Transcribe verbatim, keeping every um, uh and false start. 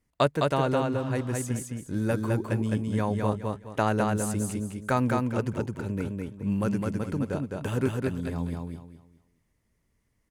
ꯑꯇꯥ ꯇꯥꯂꯝ ꯍꯥꯏꯕꯁꯤ ꯂꯘꯨ ꯑꯅꯤ ꯌꯥꯎꯕ ꯇꯥꯂꯝꯁꯤꯡꯒꯤ ꯀꯥꯡꯒꯨ ꯑꯗꯨꯕꯨ ꯈꯪꯅꯩ, ꯃꯗꯨꯒꯤ ꯃꯇꯨꯡꯗ ꯙꯔꯨꯠ ꯑꯅꯤ ꯌꯥꯎꯏ꯫